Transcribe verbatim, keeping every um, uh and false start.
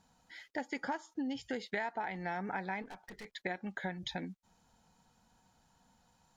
dass die Kosten nicht durch Werbeeinnahmen allein abgedeckt werden könnten.